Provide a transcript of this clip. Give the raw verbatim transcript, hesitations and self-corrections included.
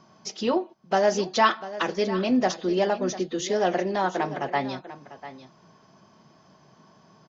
Montesquieu va desitjar ardentment d'estudiar la constitució del Regne de Gran Bretanya.